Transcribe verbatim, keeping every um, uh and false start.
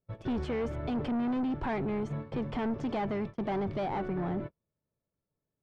teachers, and community partners could come together to benefit everyone.